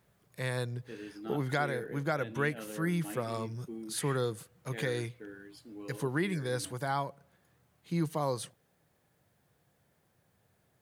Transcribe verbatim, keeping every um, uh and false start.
And what we've got to we've got to break free from sort of, okay, if we're reading this without he who follows